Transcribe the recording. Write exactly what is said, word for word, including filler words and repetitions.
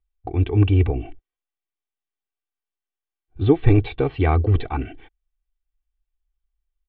und Umgebung. So fängt das Jahr gut an.